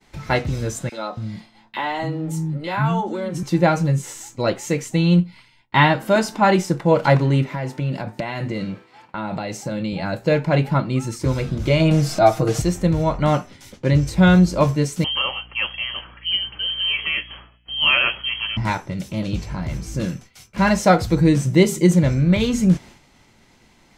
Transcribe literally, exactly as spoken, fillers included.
hyping this thing up. Mm. And now we're into two thousand sixteen, and first-party support, I believe, has been abandoned uh, by Sony. Uh, third-party companies are still making games uh, for the system and whatnot, but in terms of this thing, happen anytime soon. Kind of sucks because this is an amazing